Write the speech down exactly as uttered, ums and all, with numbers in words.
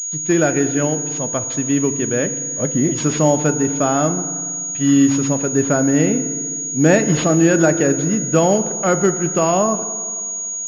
quitté la région, puis sont partis vivre au Québec. OK. Ils se sont fait des femmes, puis ils se sont fait des familles, mais ils s'ennuyaient de l'Acadie, donc un peu plus tard,